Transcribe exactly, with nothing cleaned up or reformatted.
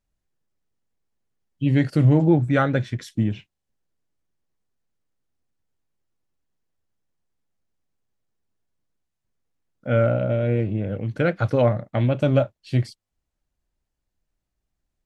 في فيكتور هوجو وفي عندك شكسبير. آه يعني قلت لك هتقع عامة، لا شكسبير.